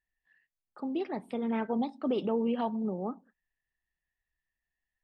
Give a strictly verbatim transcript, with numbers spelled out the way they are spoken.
Không biết là Selena Gomez có bị đôi không nữa.